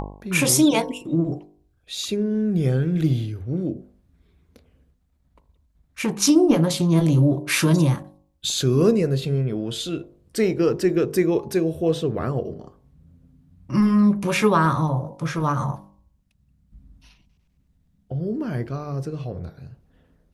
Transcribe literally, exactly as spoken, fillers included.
是新年礼物，新年礼物，是今年的新年礼物，蛇年。蛇年的新年礼物是这个这个这个这个货是玩偶吗？嗯，不是玩偶，不是玩偶。Oh my god，这个好难。